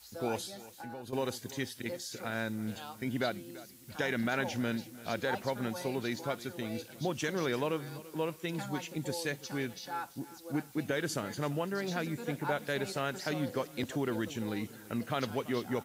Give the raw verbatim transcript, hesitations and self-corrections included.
Of course, involves a lot of statistics and thinking about data management, uh, data provenance, all of these types of things. More generally, a lot of a lot of things which intersect with, with with data science. And I'm wondering how you think about data science, how you got into it originally, and kind of what your your